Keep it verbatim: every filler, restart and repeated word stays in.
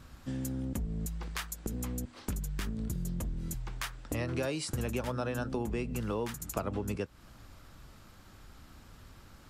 Ayan guys, nilagyan ko na rin ng tubig yung loob para bumigat.